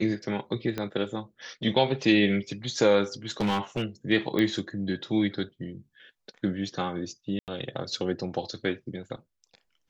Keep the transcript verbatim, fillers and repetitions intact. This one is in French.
Exactement. OK, c'est intéressant. Du coup, en fait, c'est, mmh, c'est plus, heu, c'est plus comme un fonds. C'est-à-dire, eux, ils s'occupent de tout et toi, tu t'occupes juste à investir et à surveiller ton portefeuille, c'est bien ça?